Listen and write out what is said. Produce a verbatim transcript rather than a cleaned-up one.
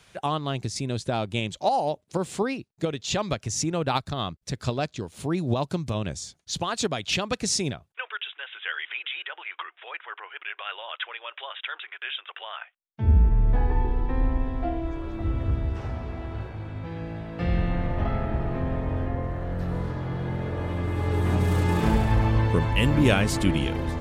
online casino-style games, all for free. Go to Chumba Casino dot com to collect your free welcome bonus. Sponsored by Chumba Casino. No purchase necessary. V G W Group. Void where prohibited by law. twenty-one plus. Terms and conditions apply. From N B I Studios,